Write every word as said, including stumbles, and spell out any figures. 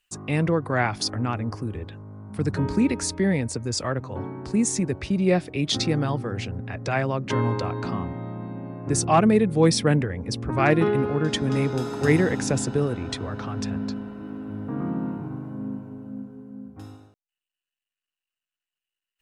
and/or graphs are not included. For the complete experience of this article, please see the P D F H T M L version at dialogue journal dot com. This automated voice rendering is provided in order to enable greater accessibility to our content.